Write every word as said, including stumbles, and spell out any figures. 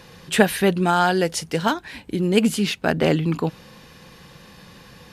tu as fait de mal, et cetera. Il n'exige pas d'elle une compensation.